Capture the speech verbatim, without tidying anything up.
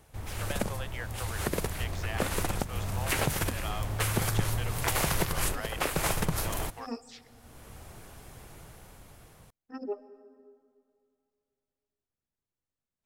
instrumental in your career. Exactly. It's those moments that uh, put you a bit of forward, right? It's so important.